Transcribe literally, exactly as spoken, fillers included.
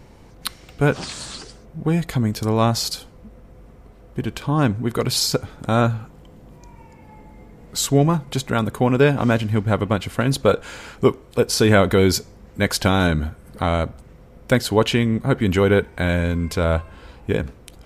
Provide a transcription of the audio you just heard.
But we're coming to the last bit of time. We've got a uh, Swarmer just around the corner there. I imagine he'll have a bunch of friends, but look, let's see how it goes next time. Uh, thanks for watching. I hope you enjoyed it, and uh, yeah,